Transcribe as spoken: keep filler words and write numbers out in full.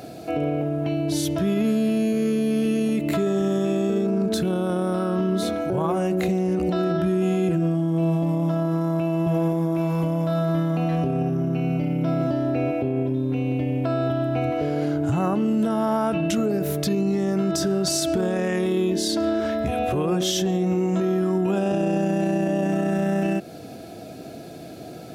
Speaking terms, why can't we be on? I'm not drifting into space, you're pushing me away.